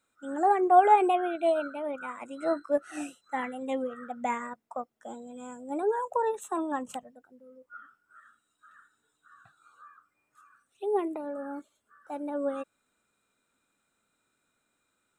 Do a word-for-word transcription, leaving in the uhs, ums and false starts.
നിങ്ങൾ കണ്ടോളൂ എൻ്റെ വീട്. എൻ്റെ വീട് അധികമൊക്കെ ഇതാണ് എൻ്റെ വീടിൻ്റെ ബാക്കൊക്കെ. അങ്ങനെ അങ്ങനെ ഞാൻ കുറേ സ്ഥലം കാണിച്ചിട്ടുണ്ട്. കണ്ടോളൂ കണ്ടോളൂ തന്നെ വീട്.